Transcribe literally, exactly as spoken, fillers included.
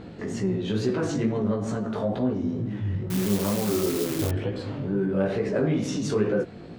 Je ne sais pas si les moins de vingt-cinq trente ans, ils, ils ont vraiment le, le réflexe. Le, le réflexe. Ah oui, ici, sur les places.